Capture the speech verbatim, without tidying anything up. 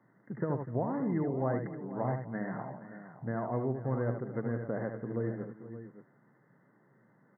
to tell us why are you awake right now. Now, I will point out that Vanessa had to leave us